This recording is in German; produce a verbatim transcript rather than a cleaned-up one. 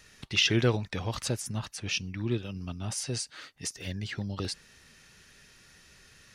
Die Schilderung der Hochzeitsnacht zwischen Judith und Manasses ist ähnlich humoristisch.